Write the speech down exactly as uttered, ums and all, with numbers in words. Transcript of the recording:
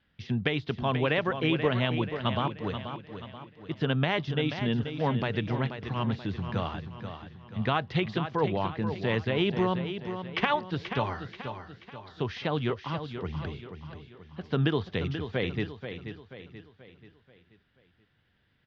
based upon whatever Abraham would come up with. It's an imagination informed by the direct promises of God. And God takes him for a walk and says, Abram, count the stars, so shall your offspring be. That's the middle stage of faith. It's